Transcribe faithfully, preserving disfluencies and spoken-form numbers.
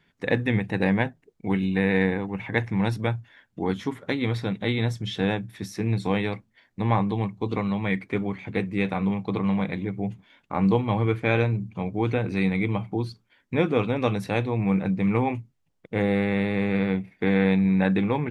تقدم التدعيمات وال... والحاجات المناسبة، وتشوف أي مثلا أي ناس من الشباب في السن صغير إن هم عندهم القدرة إن هم يكتبوا الحاجات ديت، عندهم القدرة إن هم يألفوا، عندهم موهبة فعلا موجودة زي نجيب محفوظ. نقدر نقدر نساعدهم ونقدم لهم، آه، في نقدم لهم